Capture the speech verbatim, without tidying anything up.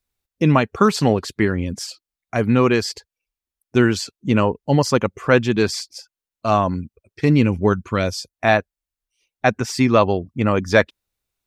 in my personal experience, I've noticed there's, you know, almost like a prejudiced um, opinion of WordPress at at the C-level, you know, executive